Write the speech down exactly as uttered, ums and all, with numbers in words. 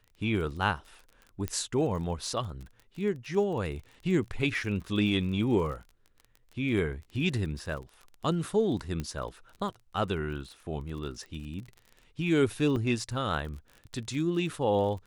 Here laugh, with storm or sun, here joy, here patiently inure. Here heed himself, unfold himself, not others' formulas heed. Here fill his time, to duly fall